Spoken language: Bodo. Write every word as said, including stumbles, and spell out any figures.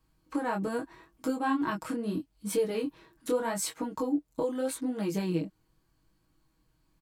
फोराबो गोबां आखुनि, जेरै जरा सिफुंखौ औलस बुंनाय जायो।